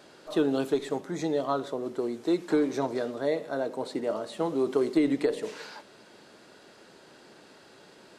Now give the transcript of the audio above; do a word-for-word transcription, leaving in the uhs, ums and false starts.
À partir d'une réflexion plus générale sur l'autorité que j'en viendrai à la considération de l'autorité éducation.